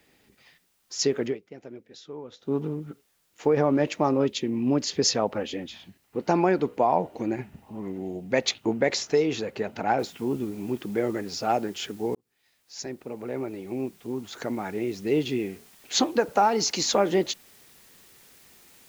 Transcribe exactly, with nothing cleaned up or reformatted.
cerca de oitenta mil pessoas, tudo. Foi realmente uma noite muito especial pra gente. O tamanho do palco, né? O, back, o backstage aqui atrás, tudo muito bem organizado. A gente chegou sem problema nenhum, tudo, os camarins, desde... São detalhes que só a gente